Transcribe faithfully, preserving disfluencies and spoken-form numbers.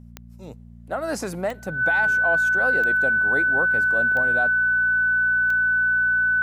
Hmm. None of this is meant to bash Australia. They've done great work, as Glenn pointed out.